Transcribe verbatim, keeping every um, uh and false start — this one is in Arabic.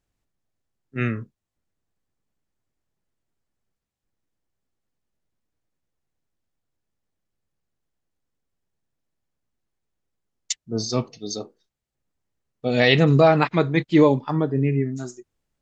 امم. بالظبط بالظبط. بعيدا بقى عن احمد مكي ومحمد هنيدي والناس دي.